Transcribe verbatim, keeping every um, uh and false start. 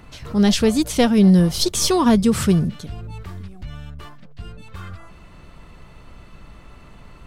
On a choisi de faire une fiction radiophonique.